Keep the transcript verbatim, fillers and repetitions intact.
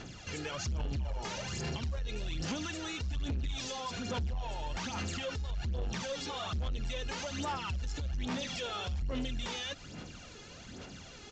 and now Stonewall. I'm readingly, willingly killing D-Law cause I'm raw. Cop killer, oh killer, wanna get it alive. This country nigga from Indiana.